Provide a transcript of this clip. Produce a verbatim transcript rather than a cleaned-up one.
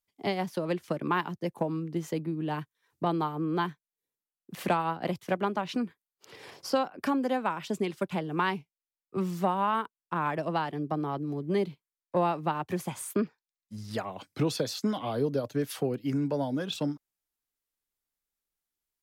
Jeg så vel for meg at det kom disse gule bananene fra, rett fra plantasjen. Så kan dere være så snill fortelle meg, hva er det å være en bananmodner, og hva er prosessen? Ja, prosessen er jo det at vi får inn bananer som